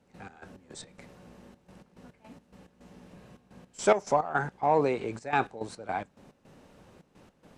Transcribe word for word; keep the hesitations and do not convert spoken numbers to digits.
uh, music. Okay. So far, all the examples that I've